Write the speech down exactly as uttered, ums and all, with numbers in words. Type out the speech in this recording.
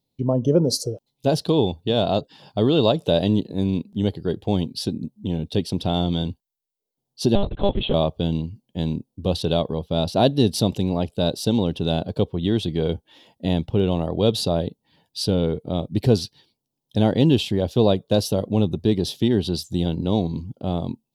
you mind giving this to them? That's cool. Yeah, I, I really like that. And and you make a great point. Sit, you know, take some time and sit down at the coffee shop and and bust it out real fast. I did something like that, similar to that, a couple of years ago, and put it on our website. So uh, because in our industry, I feel like that's our, one of the biggest fears is the unknown. Um,